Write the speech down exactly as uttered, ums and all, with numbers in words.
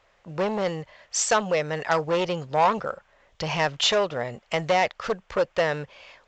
women, some women are waiting longer to have children, and that could put them